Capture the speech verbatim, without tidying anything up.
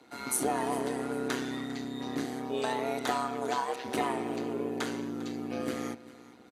เราไม่ต้องรักกัน